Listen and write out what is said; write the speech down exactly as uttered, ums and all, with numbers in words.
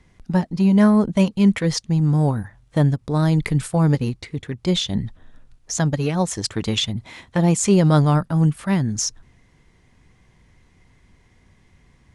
But do you know, they interest me more than the blind conformity to tradition, somebody else's tradition, that I see among our own friends.